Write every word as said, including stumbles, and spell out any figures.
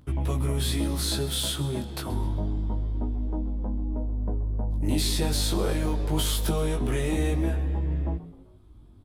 Погрузился в суету, неся свое пустое бремя.